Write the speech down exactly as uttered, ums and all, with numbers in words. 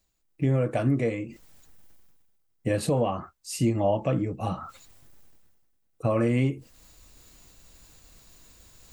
叫我哋謹記。耶穌話：是我，不要怕。求你